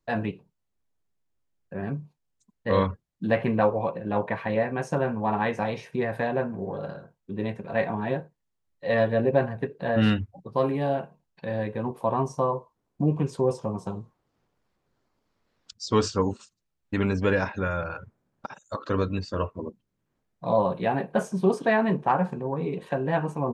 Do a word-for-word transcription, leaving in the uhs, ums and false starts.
امريكا. تمام. آه، اه. لكن لو لو كحياه مثلا وانا عايز اعيش فيها فعلا والدنيا تبقى رايقه معايا، آه، غالبا هتبقى امم. شمال ايطاليا، آه، جنوب فرنسا، ممكن سويسرا مثلا. سويسرا اوف، دي بالنسبه لي احلى، اكتر بلد نفسي اروحها برضه. اه يعني بس سويسرا يعني انت عارف اللي هو ايه، خليها مثلا